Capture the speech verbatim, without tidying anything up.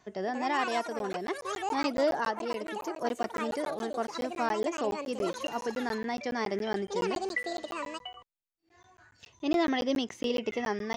ഇട്ടത് അന്നേരം അറിയാത്തത് കൊണ്ട് തന്നെ ഞാനിത് ആദ്യം എടുത്തിട്ട് ഒരു പത്ത് മിനിറ്റ് കുറച്ച് പാലിൽ സോക്ക് ചെയ്ത് വെച്ചു. അപ്പോൾ ഇത് നന്നായിട്ടൊന്ന് അരഞ്ഞ് വന്നിട്ടുണ്ട്. ഇനി നമ്മളിത് മിക്സിയിലിട്ടിട്ട് നന്നായി